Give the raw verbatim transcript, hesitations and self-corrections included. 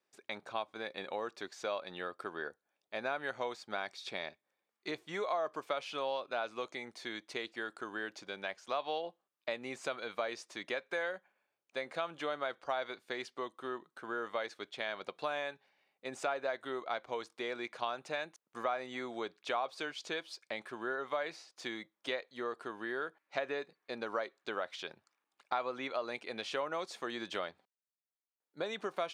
and confident in order to excel in your career. And I'm your host, Max Chan. If you are a professional that is looking to take your career to the next level and need some advice to get there, then come join my private Facebook group, Career Advice with Chan with a Plan. Inside that group, I post daily content providing you with job search tips and career advice to get your career headed in the right direction. I will leave a link in the show notes for you to join. Many professionals